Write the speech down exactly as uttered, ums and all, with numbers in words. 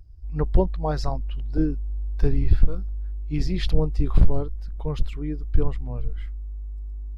No ponto mais alto de Tarifa existe um antigo forte construído pelos mouros.